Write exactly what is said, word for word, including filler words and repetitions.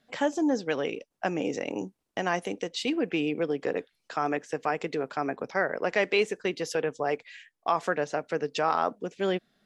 Cousin is really amazing. And I think that she would be really good at comics if I could do a comic with her. Like I basically just sort of like offered us up for the job with really